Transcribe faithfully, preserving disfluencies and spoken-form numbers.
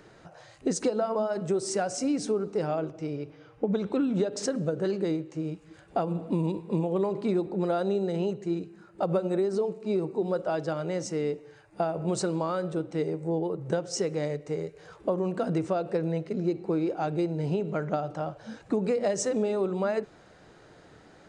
इसके अलावा जो सियासी सूरत हाल थी वो बिल्कुल यकसर बदल गई थी। अब मुग़लों की हुक्मरानी नहीं थी, अब अंग्रेज़ों की हुकूमत आ जाने से मुसलमान जो थे वो दब से गए थे और उनका दिफा करने के लिए कोई आगे नहीं बढ़ रहा था, क्योंकि ऐसे में उलमाए